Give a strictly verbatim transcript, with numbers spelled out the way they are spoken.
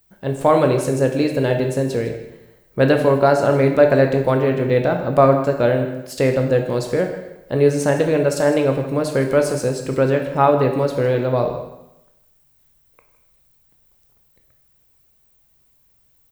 and formally since at least the nineteenth century. Weather forecasts are made by collecting quantitative data about the current state of the atmosphere and use a scientific understanding of atmospheric processes to project how the atmosphere will evolve.